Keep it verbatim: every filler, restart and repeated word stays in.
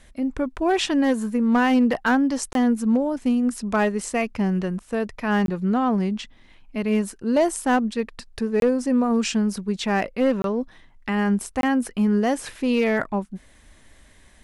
In proportion as the mind understands more things by the second and third kind of knowledge, it is less subject to those emotions which are evil and stands in less fear of